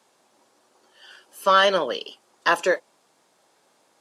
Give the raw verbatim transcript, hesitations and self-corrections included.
Finally, after